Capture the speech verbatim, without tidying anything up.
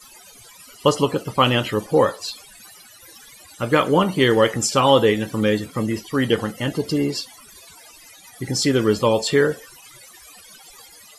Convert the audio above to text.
Let's look at the financial reports. I've got one here where I consolidate information from these three different entities. You can see the results here.